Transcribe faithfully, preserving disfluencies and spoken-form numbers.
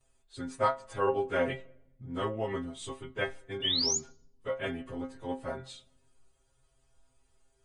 Since that terrible day, no woman has suffered death in England for any political offence.